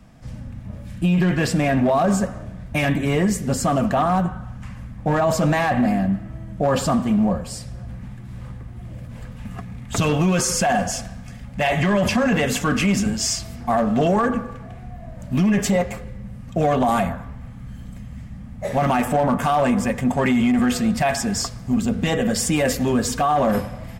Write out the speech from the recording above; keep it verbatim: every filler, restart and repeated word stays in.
Either this man was and is the Son of God, or else a madman, or something worse. So Lewis says that your alternatives for Jesus are Lord, lunatic, or liar. One of my former colleagues at Concordia University, Texas, who was a bit of a C S Lewis scholar,